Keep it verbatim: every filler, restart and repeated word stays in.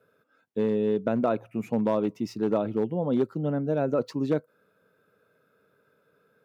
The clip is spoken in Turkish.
Ee, ben de Aykut'un son davetiyesiyle dahil oldum ama yakın dönemde herhalde açılacak